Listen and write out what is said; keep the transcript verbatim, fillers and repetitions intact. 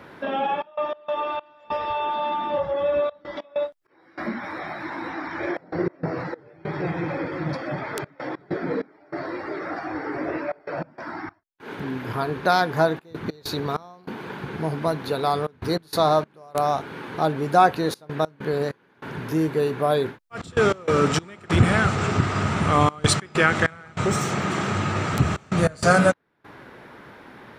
घंटा घर के पेश इमाम मोहम्मद जलालुद्दीन साहब द्वारा अलविदा के संबंध में दी गई बाइट। आज जुमे के दिन है, इस पे क्या कहना है आपको? जैसा